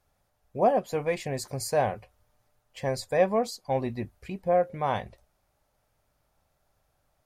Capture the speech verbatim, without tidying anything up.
Where observation is concerned, chance favors only the prepared mind.